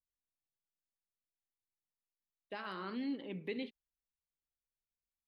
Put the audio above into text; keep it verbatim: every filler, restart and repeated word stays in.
Dann äh, bin ich